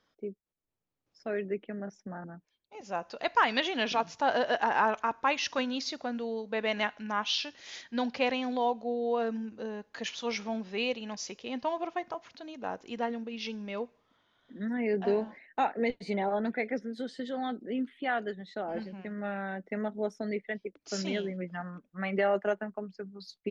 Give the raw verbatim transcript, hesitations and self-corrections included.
Tipo, só ir daqui a uma semana. Exato. Epá, imagina, já está, há, há, há pais que ao início, quando o bebê nasce, não querem logo um, uh, que as pessoas vão ver e não sei o quê, então aproveita a oportunidade e dá-lhe um beijinho meu. Não, eu dou. Uh, Ah, imagina, ela não quer que as pessoas sejam lá enfiadas, mas sei lá, a gente tem uhum. uma, tem uma relação diferente tipo, de família. Sim. Imagina, a mãe dela trata-me como se eu fosse